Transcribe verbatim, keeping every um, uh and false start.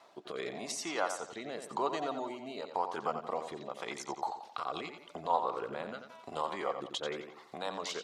U toj emisiji ja sa trinaest godina mu i nije potreban profil na Facebooku, ali nova vremena, novi običaji, ne može